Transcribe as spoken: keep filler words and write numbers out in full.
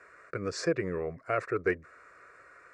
in the sitting room after they